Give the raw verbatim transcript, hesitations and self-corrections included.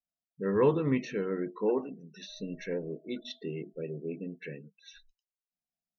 The roadometer recorded the distance traveled each day by the wagon trains.